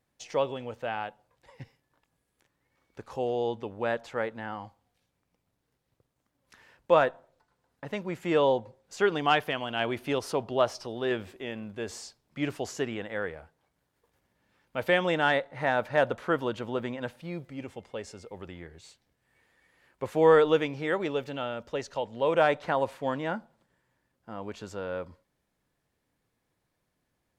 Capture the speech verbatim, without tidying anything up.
struggling with that. The cold, the wet right now. But I think we feel, certainly my family and I, we feel so blessed to live in this beautiful city and area. My family and I have had the privilege of living in a few beautiful places over the years. Before living here, we lived in a place called Lodi, California, uh, which is a